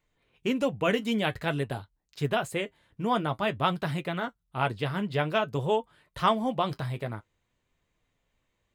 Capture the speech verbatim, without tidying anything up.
ᱤᱧ ᱫᱚ ᱵᱟᱹᱲᱤᱡ ᱤᱧ ᱟᱴᱠᱟᱨ ᱞᱮᱫᱟ ᱪᱮᱫᱟᱜ ᱥᱮ ᱱᱚᱶᱟ ᱱᱟᱯᱟᱭ ᱵᱟᱝ ᱛᱟᱦᱮᱸ ᱠᱟᱱᱟ ᱟᱨ ᱡᱟᱦᱟᱱ ᱡᱟᱸᱜᱟ ᱫᱚᱦᱚ ᱴᱷᱟᱶ ᱦᱚᱸ ᱵᱟᱝ ᱛᱟᱦᱮᱸ ᱠᱟᱱᱟ ᱾